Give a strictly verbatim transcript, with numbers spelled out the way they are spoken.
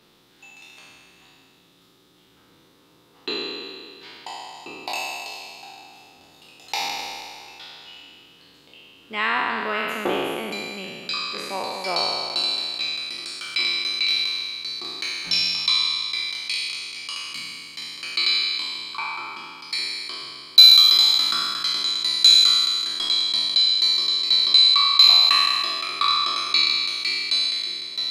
Now I'm going to listen to the song.